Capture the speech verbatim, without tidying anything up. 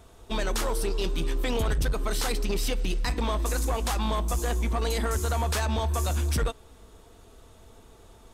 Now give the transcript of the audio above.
Man, the world seem empty. Finger on the trigger for the shiesty and shifty. Acting motherfucker, that's why I'm quiet motherfucker. If you probably ain't heard that I'm a bad motherfucker. Trigger.